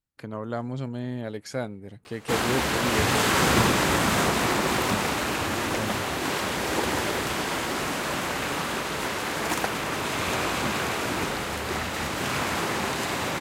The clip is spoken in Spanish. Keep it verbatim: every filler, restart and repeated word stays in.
Que no hablamos, hombre, Alexander. Que, que ayude